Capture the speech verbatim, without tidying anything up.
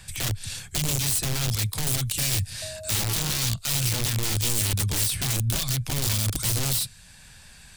Une audition est convoquée demain à la gendarmerie de Bressuire. Elle doit répondre à la présence